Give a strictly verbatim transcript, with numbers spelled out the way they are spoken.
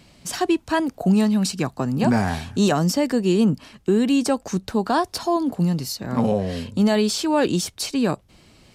삽입한 공연 형식이었거든요. 네. 이 연쇄극인 의리적 구토가 처음 공연됐어요. 오. 이날이 시월 이십칠일